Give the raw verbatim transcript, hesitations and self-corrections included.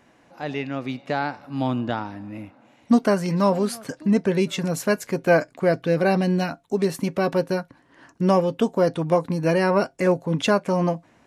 Но тази новост не прилича на светската, която е временна, обясни папата. Новото, което Бог ни дарява, е окончателно.